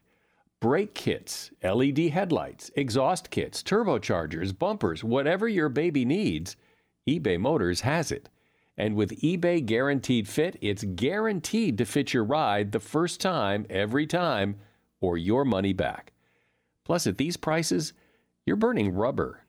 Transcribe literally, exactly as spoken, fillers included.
Brake kits, L E D headlights, exhaust kits, turbochargers, bumpers, whatever your baby needs, eBay Motors has it. And with eBay Guaranteed Fit, it's guaranteed to fit your ride the first time, every time, or your money back. Plus, at these prices, you're burning rubber,